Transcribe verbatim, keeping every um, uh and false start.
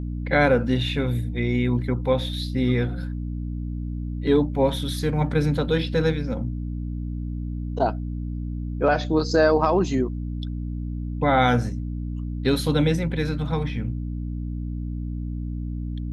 Cara, deixa eu ver o que eu posso ser. Eu posso ser um apresentador de televisão. Tá. Eu acho que você é o Raul Gil. Quase. Eu sou da mesma empresa do Raul Gil.